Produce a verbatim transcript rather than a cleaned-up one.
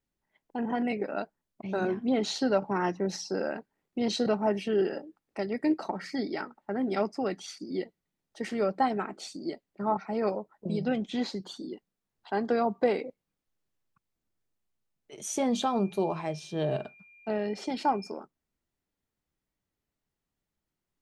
但他那个呃哎呀，面试的话，就是面试的话，就是感觉跟考试一样，反正你要做题，就是有代码题，然后还有理嗯，论知识题，反正都要背。线上做还是？呃，线上做。